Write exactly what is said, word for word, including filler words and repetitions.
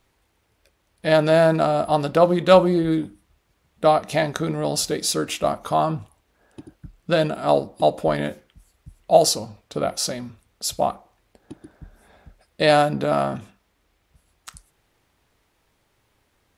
And then uh, on the w w w dot cancun real estate search dot com, then I'll, I'll point it also to that same spot. And uh,